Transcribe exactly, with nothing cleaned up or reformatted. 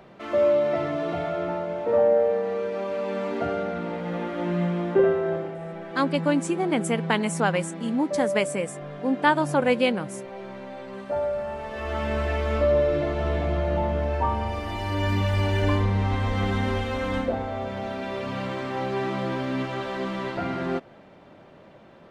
Aunque coinciden en ser panes suaves y muchas veces untados o rellenos.